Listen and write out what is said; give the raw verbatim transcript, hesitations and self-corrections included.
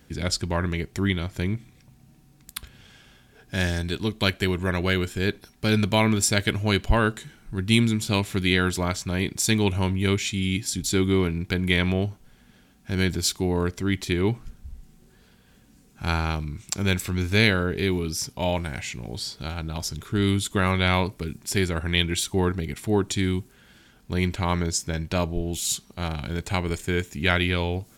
He's Escobar to make it three nothing. And it looked like they would run away with it. But in the bottom of the second, Hoy Park redeems himself for the errors last night, singled home Yoshi, Tsutsugo, and Ben Gamel, and made the score three two. Um, and then from there, it was all Nationals. Uh, Nelson Cruz ground out, but Cesar Hernandez scored to make it four two. Lane Thomas then doubles uh, in the top of the fifth. Yadiel